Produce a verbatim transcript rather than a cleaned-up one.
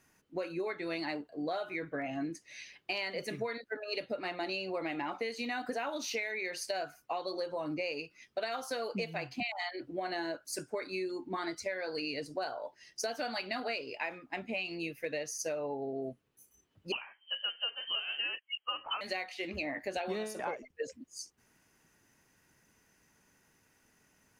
what you're doing. I love your brand. And it's important for me to put my money where my mouth is, you know, because I will share your stuff all the live long day. But I also, mm-hmm. if I can, want to support you monetarily as well. So that's why I'm like, no way, I'm I'm paying you for this. So yeah. Transaction here because I want yeah, to support I, your business.